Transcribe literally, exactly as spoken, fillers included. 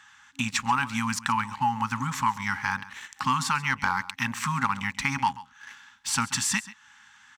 Each one of you is going home with a roof over your head, clothes on your back, and food on your table. So to sit